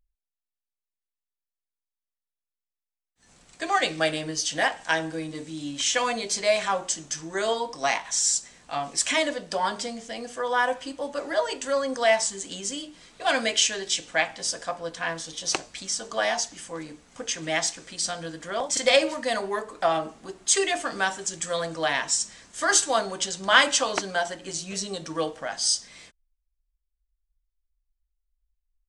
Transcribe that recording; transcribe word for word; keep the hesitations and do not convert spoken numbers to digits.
Good morning, my name is Jeanette. I'm going to be showing you today how to drill glass. Um, it's kind of a daunting thing for a lot of people, but really drilling glass is easy. You want to make sure that you practice a couple of times with just a piece of glass before you put your masterpiece under the drill. Today we're going to work um, with two different methods of drilling glass. First one, which is my chosen method, is using a drill press.